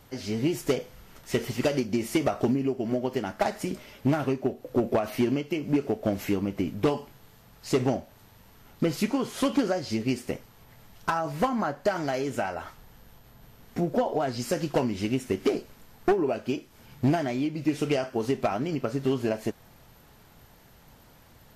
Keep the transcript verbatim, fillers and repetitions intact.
juriste certificat de décès ba commis loko mon côté na kati nga ko ko affirmer te bien ko confirmer te. Donc c'est bon. Mais si ko so que za juriste avant matanga ezala pourquoi on agit ça qui comme juriste te o lo ba ke nga na yebite so que a causé par nini parce que tous de la